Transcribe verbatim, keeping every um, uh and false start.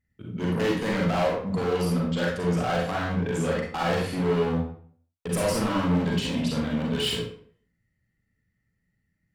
the great thing about goals and objectives I find is like I feel it's also knowing when to change them and when to shift